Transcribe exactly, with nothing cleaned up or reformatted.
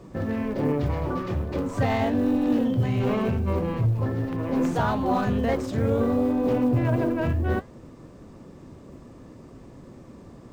Send me someone that's true.